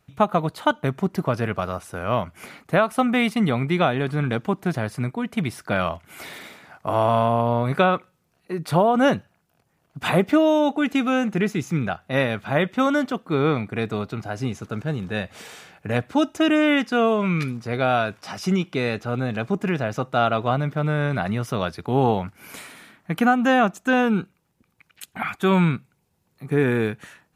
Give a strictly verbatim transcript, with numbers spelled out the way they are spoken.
입학하고 첫 레포트 과제를 받았어요. 대학 선배이신 영디가 알려주는 레포트 잘 쓰는 꿀팁 있을까요? 어, 그러니까 저는 발표 꿀팁은 드릴 수 있습니다. 예, 발표는 조금 그래도 좀 자신 있었던 편인데 레포트를 좀 제가 자신 있게 저는 레포트를 잘 썼다라고 하는 편은 아니었어가지고 그렇긴 한데 어쨌든 좀 그